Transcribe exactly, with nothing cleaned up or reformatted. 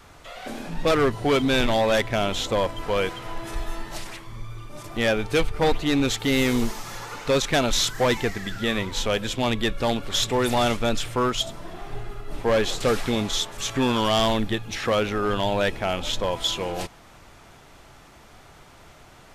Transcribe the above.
better equipment and all that kind of stuff. But yeah, the difficulty in this game does kind of spike at the beginning, so I just want to get done with the storyline events first before I start doing screwing around, getting treasure and all that kind of stuff. So